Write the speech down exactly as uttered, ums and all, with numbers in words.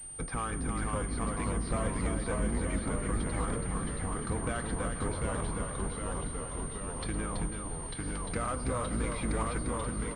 The time you felt something inside you that moved you for the first time. Go back to that first moment. To know, to know, God's love makes you want to go.